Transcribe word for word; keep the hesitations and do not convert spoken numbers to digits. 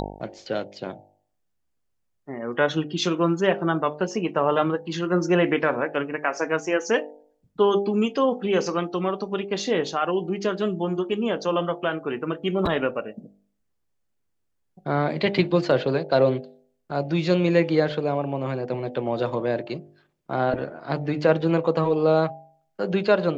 আচ্ছা আচ্ছা। হ্যাঁ, ওটা আসলে কিশোরগঞ্জে। এখন আমি ভাবতেছি কি, তাহলে আমরা কিশোরগঞ্জ গেলে বেটার হয়, কারণ কি এটা কাছাকাছি আছে। তো তুমি তো ফ্রি আছো, কারণ তোমারও তো পরীক্ষা শেষ, আরো দুই চারজন বন্ধুকে নিয়ে চলো আমরা প্ল্যান করি। তোমার কি মনে হয় এ ব্যাপারে? আহ এটা ঠিক বলছো আসলে, কারণ আহ, দুইজন মিলে গিয়ে আসলে আমার মনে হয় না তেমন একটা মজা হবে আর কি। আর আর দুই চারজনের কথা বললা, তো দুই চারজন